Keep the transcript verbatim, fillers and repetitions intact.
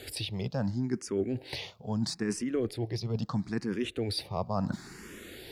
fünfzig Metern hingezogen und der Silozug ist über die komplette Richtungsfahrbahn